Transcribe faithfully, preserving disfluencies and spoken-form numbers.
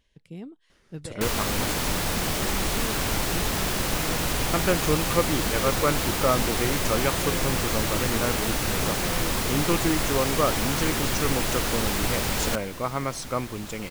陈瑞芳한편 존 커비 백악관 국가안보회의 전략소통구성관은 이날 브리핑에서 인도주의 지원과 인질 구출 목적 등을 위해 이스라엘과 하마스 간 분쟁에